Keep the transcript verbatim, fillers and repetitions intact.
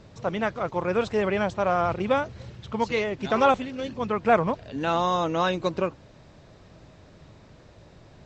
También a, a corredores que deberían estar arriba. Es como sí, que quitando no, a la Philips no hay un control claro, ¿no? No, no hay un control